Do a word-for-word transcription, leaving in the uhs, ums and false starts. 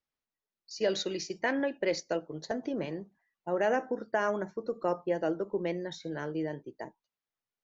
Si el sol·licitant no hi presta el consentiment, haurà d'aportar una fotocòpia del document nacional d'identitat.